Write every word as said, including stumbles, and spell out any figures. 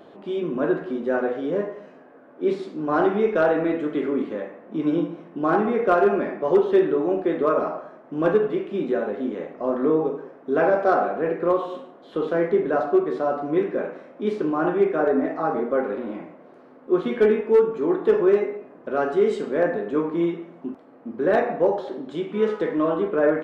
की मदद की जा रही है, इस मानवीय कार्य में जुटी हुई है। इन्हीं मानवीय कार्यों में बहुत से लोगों के द्वारा मदद भी की जा रही है और लोग लगातार रेड क्रॉस सोसाइटी बिलासपुर के साथ मिलकर इस मानवीय कार्य में आगे बढ़ रहे हैं। उसी कड़ी को जोड़ते हुए राजेश वैद्य, जो कि black box GPS technology private